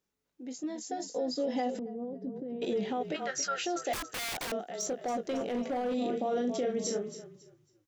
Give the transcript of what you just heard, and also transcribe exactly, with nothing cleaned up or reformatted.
Businesses also have a role to play in helping the social sector and supporting employee volunteerism.